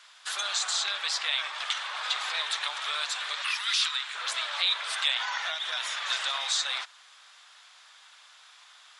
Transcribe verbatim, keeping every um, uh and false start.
First service game. She failed to convert, but crucially, it was the eighth game when Nadal saved.